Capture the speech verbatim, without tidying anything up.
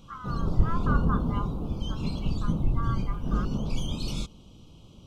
ถ้าตามหลักแล้วจะเป็นไปตามไม่ได้นะคะ